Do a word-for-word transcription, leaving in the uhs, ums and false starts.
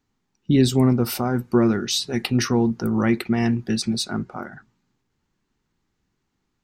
He is one of the five brothers that controlled the Reichmann business empire.